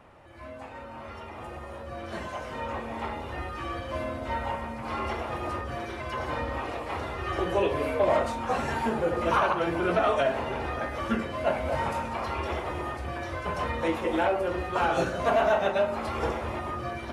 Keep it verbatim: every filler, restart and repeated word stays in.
Opvallend gevaart. Dat gaat wel even de vrouw weg. Beetje luid en plaat.